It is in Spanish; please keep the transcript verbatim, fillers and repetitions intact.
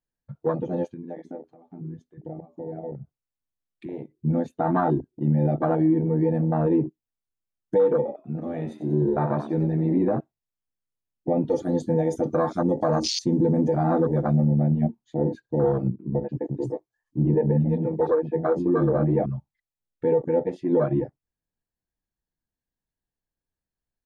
¿Cuántos años tendría que estar trabajando en este trabajo de ahora? Que no está mal y me da para vivir muy bien en Madrid, pero no es la pasión de mi vida. ¿Cuántos años tendría que estar trabajando para simplemente ganar lo que gano en un año? ¿Sabes? Con lo que te contesto. Y dependiendo un poco de ese cálculo, lo haría o no. Pero creo que sí lo haría.